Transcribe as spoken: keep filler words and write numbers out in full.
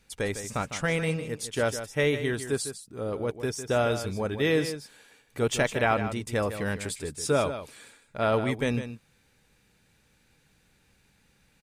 space. It's not training. It's just, hey, here's this, uh, what this does and what it is. Go check it out in detail if you're interested. So uh, we've been